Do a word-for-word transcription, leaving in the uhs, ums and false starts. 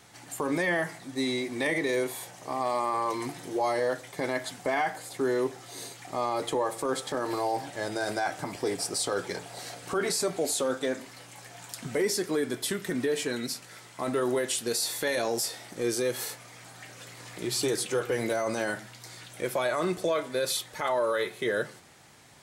From there, the negative um, wire connects back through uh, to our first terminal, and then that completes the circuit. Pretty simple circuit. Basically, the two conditions under which this fails is if, you see it's dripping down there, if I unplug this power right here,